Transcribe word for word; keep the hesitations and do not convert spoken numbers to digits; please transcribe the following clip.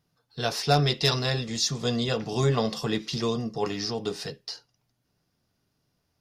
La flamme éternelle du souvenir brûle entre les pylônes pour les jours de fête.